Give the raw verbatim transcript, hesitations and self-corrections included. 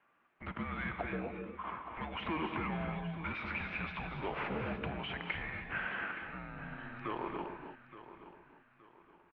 Depende de cómo. Me gusta, pero de esas que hacías toda una foto, no sé qué. No, no, no, no, no, no, no.